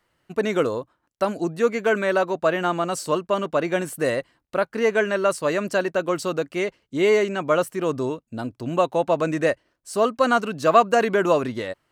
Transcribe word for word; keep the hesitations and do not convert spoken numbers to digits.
ಕಂಪನಿಗಳು ತಮ್ ಉದ್ಯೋಗಿಗಳ್ ಮೇಲಾಗೋ ಪರಿಣಾಮನ ಸ್ವಲ್ಪನೂ ಪರಿಗಣಿಸ್ದೇ ಪ್ರಕ್ರಿಯೆಗಳ್ನೆಲ್ಲ ಸ್ವಯಂಚಾಲಿತಗೊಳ್ಸೋದಕ್ಕೆ ಎ.ಐ.ನ ಬಳಸ್ತಿರೋದು ನಂಗ್ ತುಂಬಾ ಕೋಪ ಬಂದಿದೆ. ಸ್ವಲ್ಪನಾದ್ರೂ ಜವಾಬ್ದಾರಿ ಬೇಡ್ವಾ ಅವ್ರಿಗೆ!